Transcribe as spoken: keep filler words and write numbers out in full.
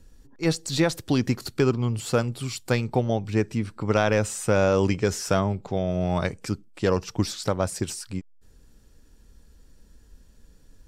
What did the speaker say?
Este gesto político de Pedro Nuno Santos tem como objetivo quebrar essa ligação com aquilo que era o discurso que estava a ser seguido